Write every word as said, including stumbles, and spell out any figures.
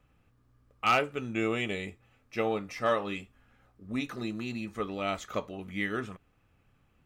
I've been doing a Joe and Charlie weekly meeting for the last couple of years, and